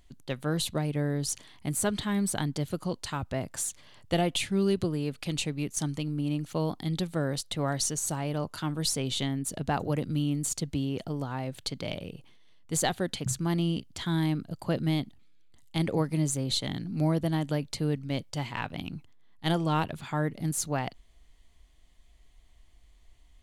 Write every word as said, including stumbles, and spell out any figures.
with diverse writers, and sometimes on difficult topics that I truly believe contribute something meaningful and diverse to our societal conversations about what it means to be alive today. This effort takes money, time, equipment, and organization, more than I'd like to admit to having, and a lot of heart and sweat.